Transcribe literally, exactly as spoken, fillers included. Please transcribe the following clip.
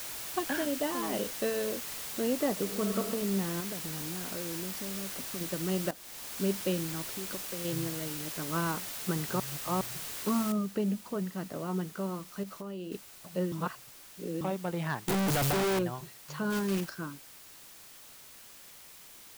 เข้าใจได้เออเฮ้ยแต่ทุกคนก็เป็นนะแบบนั้นอ่ะเออไม่ใช่ว่าทุกคนจะไม่แบบไม่เป็นเนาะพี่ก็เป็นอะไรอย่างเงี้ยแต่ว่ามันก็เออเป็นทุกคนค่ะแต่ว่ามันก็ค่อยๆเออค่อยเออค่อยบริหารทีละเออใบเนาะใช่ค่ะ